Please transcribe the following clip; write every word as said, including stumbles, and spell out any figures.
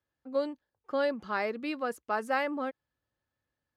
लागून खंय भायर बी वचपा जाय म्हण